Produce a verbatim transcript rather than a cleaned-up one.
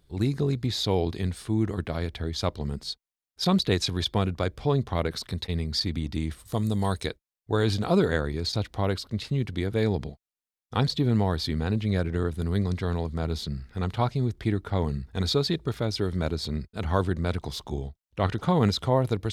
legally be sold in food or dietary supplements. Some states have responded by pulling products containing C B D from the market, whereas in other areas such products continue to be available. I'm Stephen Morrissey, Managing Editor of the New England Journal of Medicine, and I'm talking with Peter Cohen, an Associate Professor of Medicine at Harvard Medical School. Doctor Cohen has co-authored